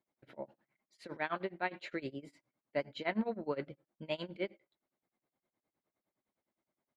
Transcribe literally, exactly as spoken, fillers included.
surrounded by trees, that General Wood named it